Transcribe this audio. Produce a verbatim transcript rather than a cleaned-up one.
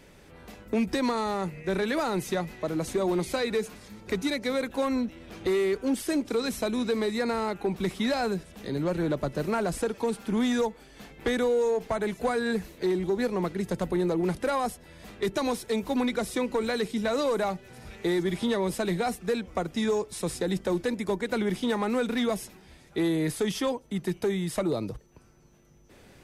Un tema de relevancia para la ciudad de Buenos Aires que tiene que ver con eh, un centro de salud de mediana complejidad en el barrio de La Paternal a ser construido, pero para el cual el gobierno macrista está poniendo algunas trabas. Estamos en comunicación con la legisladora eh, Virginia González Gas del Partido Socialista Auténtico. ¿Qué tal, Virginia? Manuel Rivas, eh, soy yo y te estoy saludando.